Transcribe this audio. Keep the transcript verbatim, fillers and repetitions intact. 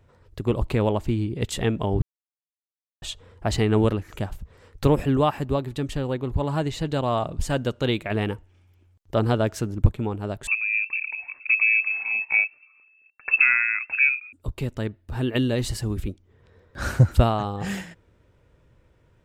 تقول أوكي والله في اتش ام أو عشان ينور لك الكهف. تروح الواحد واقف جنب شجرة يقول والله هذه الشجرة سادة الطريق علينا. طبعا هذا أقصد البوكيمون هذا أقصد. أوكي طيب هالعلة إيش أسوي فيه؟ ف